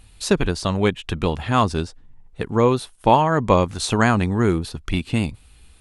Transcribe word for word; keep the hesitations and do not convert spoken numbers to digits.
precipitous on which to build houses, it rose far above the surrounding roofs of Peking.